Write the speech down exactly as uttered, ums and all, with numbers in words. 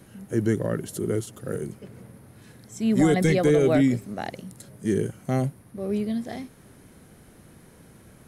They big artists too. That's crazy. So you, you want to be able to work be, with somebody? Yeah. Huh? What were you gonna say?